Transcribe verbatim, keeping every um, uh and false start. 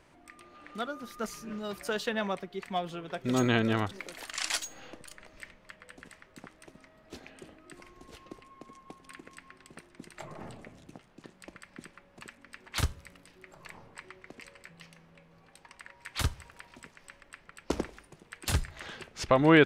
No ale w, no, w C S ie nie ma takich map, żeby tak... No nie, nie ma. Spamuję